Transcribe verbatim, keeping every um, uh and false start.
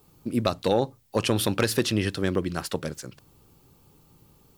iba to, o čom som presvedčený, že to viem robiť na sto percent.